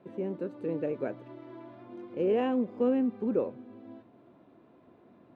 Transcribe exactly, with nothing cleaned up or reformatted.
mil novecientos treinta y cuatro. Era un joven puro.